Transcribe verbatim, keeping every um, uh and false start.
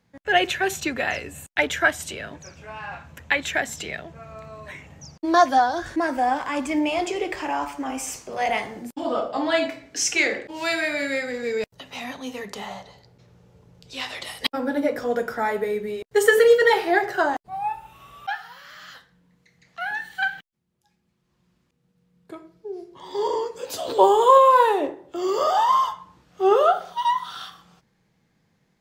But I trust you guys. I trust you. I trust you. Mother, mother, I demand you to cut off my split ends. Hold up, I'm like scared. Wait, wait, wait, wait, wait, wait, wait. Apparently they're dead. Yeah, they're dead. I'm gonna get called a crybaby. This isn't even a haircut. That's a lot.